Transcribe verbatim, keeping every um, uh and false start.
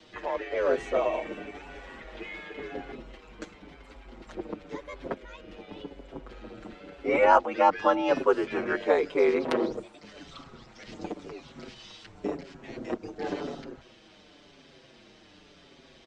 called Aerosol. Yeah, we got plenty of footage of your kite, Katie.